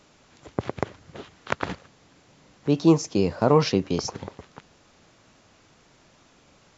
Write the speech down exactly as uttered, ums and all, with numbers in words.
пекинские хорошие песни